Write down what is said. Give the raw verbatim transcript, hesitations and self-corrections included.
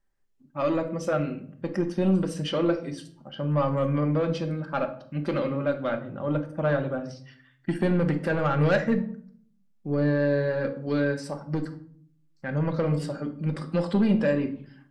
هقول لك مثلا فكرة فيلم، بس مش هقول لك اسمه عشان ما ما ما نبانش ان انا حرقته. ممكن اقوله لك بعدين، اقول لك اتفرج عليه بعدين. في فيلم بيتكلم عن واحد و... وصاحبته. يعني هما كانوا متصاحب... مت- مخطوبين تقريبا.